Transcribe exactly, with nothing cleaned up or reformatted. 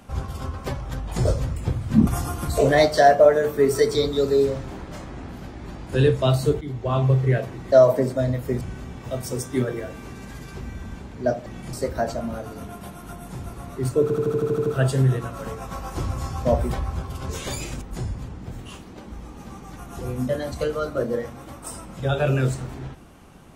सुना है चाय पाउडर फिर से चेंज हो गई है। पहले पाँच सौ की वाघ बकरी आती थी ऑफिस में, फिर अब सस्ती वाली आती। लगता से खाचा मार लिया, इसको खाचे में लेना पड़ेगा। कॉफी इंटरनेशनल बहुत बज रहे हैं, क्या करना है उसका?